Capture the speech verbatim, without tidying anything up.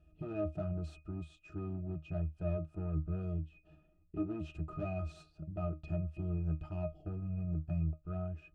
Here I found a spruce tree which I felled for a bridge. It reached across about ten feet at the top, holding in the bank brush.